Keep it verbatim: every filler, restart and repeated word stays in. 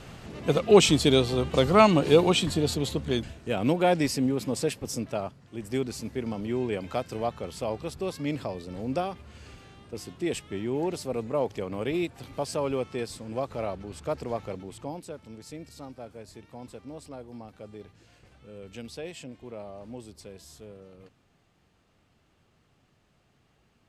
Это очень интересная программа и очень интересное выступление. Jā, nu gaidīsim jūs no sešpadsmitā līdz divdesmit pirmajam jūlijam katru vakaru Saulkrastos, Minhausen undā. Tas ir tieši pie jūras, varat braukt jau no rīta, pasauļoties, un vakarā būs, katru vakaru būs koncerti, un visinteresantākais ir koncerta noslēgumā, kad ir uh, jam session, kurā muzicēs uh,